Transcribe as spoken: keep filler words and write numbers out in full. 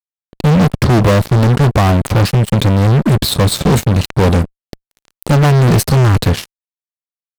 im Oktober von dem globalen Forschungsunternehmen Ipsos veröffentlicht wurde. Der Wandel ist dramatisch.